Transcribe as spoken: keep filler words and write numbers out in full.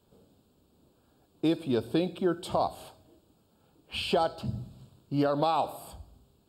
If you think you're tough, shut your mouth.